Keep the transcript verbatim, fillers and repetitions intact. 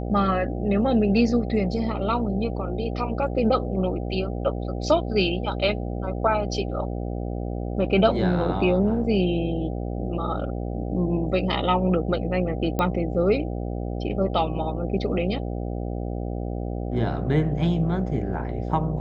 Mà nếu mà mình đi du thuyền trên Hạ Long hình như còn đi thăm các cái động nổi tiếng, động Giật Sốt gì ấy nhỉ, em nói qua chị được không? Mấy cái động nổi Dạ, tiếng gì mà ừm, Vịnh Hạ Long được mệnh danh là kỳ quan thế giới ấy. Chị hơi tò mò về cái chỗ đấy nhá. dạ bên em á thì lại không